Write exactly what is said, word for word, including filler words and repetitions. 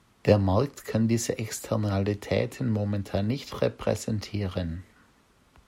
Der Markt kann diese Externalitäten momentan nicht repräsentieren.